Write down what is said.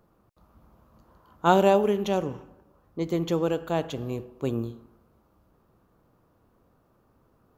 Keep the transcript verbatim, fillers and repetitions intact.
Agra uren jaro ne tenche wara ka chengi penyi